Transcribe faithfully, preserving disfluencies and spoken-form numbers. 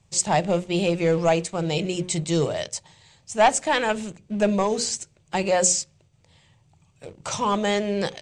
this type of behavior right when they need to do it. So that's kind of the most, I guess, common